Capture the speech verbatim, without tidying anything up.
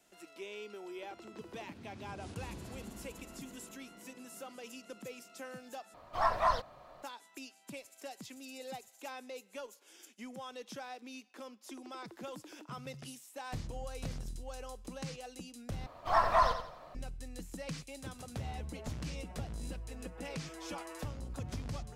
It's a game and we out through the back. I got a black whip, take it to the streets. In the summer heat, the bass turned up. Top beat, can't touch me like I make ghosts. You wanna try me, come to my coast. I'm an east side boy and this boy don't play. I leave mad, nothing to say. And I'm a mad rich kid, but nothing to pay. Sharp tongue, cut you up.